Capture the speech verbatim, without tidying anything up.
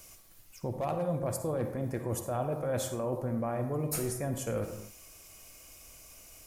Suo padre è un pastore pentecostale presso la Open Bible Christian Church.